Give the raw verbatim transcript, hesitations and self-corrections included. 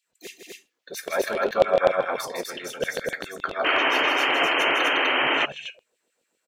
Des Weiteren war er Herausgeber des Werks Geographische Systematik.